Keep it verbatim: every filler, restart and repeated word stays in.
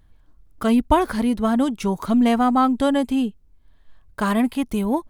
કંઈ પણ ખરીદવાનું જોખમ લેવા માંગતો નથી કારણ કે તેઓ